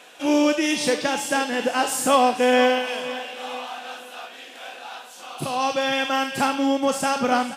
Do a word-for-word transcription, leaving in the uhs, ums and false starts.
بودی شکستنت از ساقه تا به من تموم و صبرم